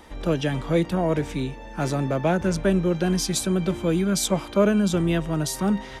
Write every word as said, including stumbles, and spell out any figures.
تا جنگ‌های تعارفی از آن به بعد از بین بردن سیستم دفاعی و ساختار نظامی افغانستان